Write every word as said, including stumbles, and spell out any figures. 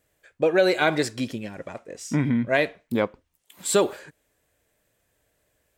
But really, I'm just geeking out about this, mm-hmm. right? Yep. So